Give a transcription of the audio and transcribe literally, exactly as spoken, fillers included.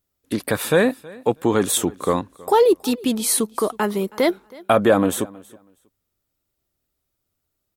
Il caffè oppure il succo? Quali tipi di succo avete? Abbiamo il succo